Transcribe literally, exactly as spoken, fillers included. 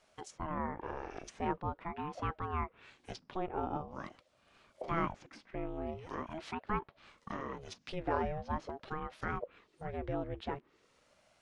It's our uh, sample, current sampling error is zero point zero zero one. That is extremely uh, infrequent. Uh, this p-value is less than zero point zero five. We're going to be able to reject